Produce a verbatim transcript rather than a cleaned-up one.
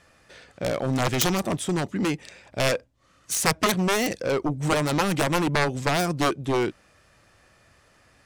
Euh, on n'avait jamais entendu ça non plus, mais euh, ça permet euh, au gouvernement, en gardant les bars ouverts, de, de